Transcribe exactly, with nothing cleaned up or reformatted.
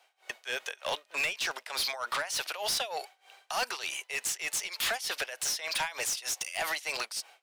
the, the, nature becomes more aggressive, but also ugly. It's it's impressive, but at the same time, it's just everything looks